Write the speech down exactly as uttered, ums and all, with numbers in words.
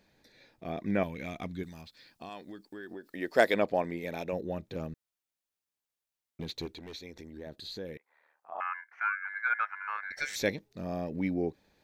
Uh, no, uh, I'm good, Miles. Uh, we're, we're, we're, you're cracking up on me, and I don't want um, to, to miss anything you have to say. Uh, Second, uh, we will